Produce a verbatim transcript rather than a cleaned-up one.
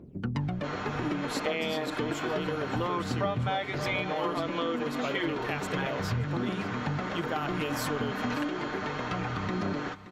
Scan Ghostwriter, load from magazine or unload as two. Past the miles. Three, you've got his sort of